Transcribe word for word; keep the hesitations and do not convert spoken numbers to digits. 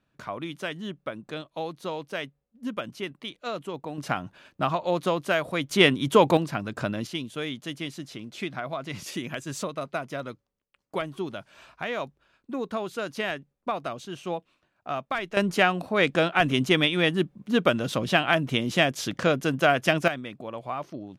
考虑在日本跟欧洲，在日本建第二座工厂，然后欧洲再会建一座工厂的可能性，所以这件事情去台化这件事情还是受到大家的关注的。还有路透社现在报道是说，呃，拜登将会跟岸田见面，因为 日, 日本的首相岸田现在此刻正在将在美国的华府